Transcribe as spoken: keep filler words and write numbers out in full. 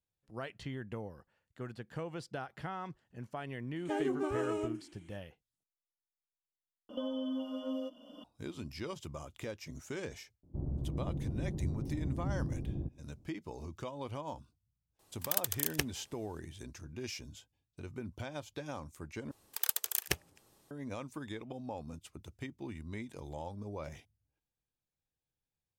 right to your door. Go to tecovas dot com and find your new favorite pair of boots today. Isn't just about catching fish. It's about connecting with the environment and the people who call it home. It's about hearing the stories and traditions that have been passed down for generations. Sharing unforgettable moments with the people you meet along the way.